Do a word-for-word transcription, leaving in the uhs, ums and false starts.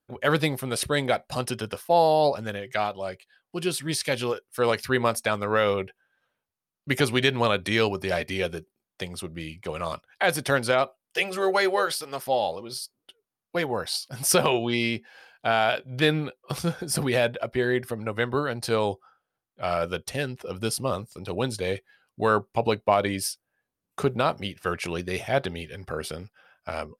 everything from the spring got punted to the fall, and then it got like, we'll just reschedule it for like three months down the road because we didn't want to deal with the idea that things would be going on. As it turns out, things were way worse in the fall. It was way worse. And so we uh, then, so we had a period from November until uh, the tenth of this month, until Wednesday, where public bodies could not meet virtually. They had to meet in person. Um,